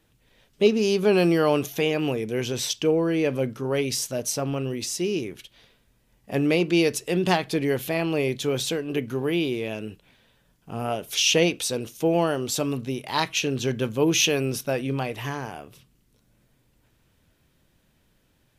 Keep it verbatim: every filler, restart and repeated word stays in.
Maybe even in your own family, there's a story of a grace that someone received. And maybe it's impacted your family to a certain degree and uh, shapes and forms some of the actions or devotions that you might have.